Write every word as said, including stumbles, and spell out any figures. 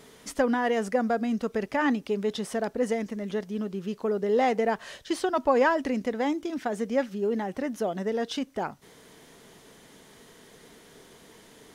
Questa è un'area sgambamento per cani che invece sarà presente nel giardino di Vicolo dell'Edera. Ci sono poi altri interventi in fase di avvio in altre zone della città.